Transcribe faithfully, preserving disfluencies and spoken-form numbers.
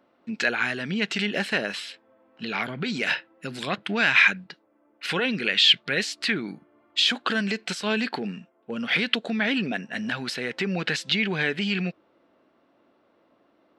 العالمية للأثاث. للعربية اضغط واحد. For English press two. شكرا لاتصالكم، ونحيطكم علما أنه سيتم تسجيل هذه المكالمة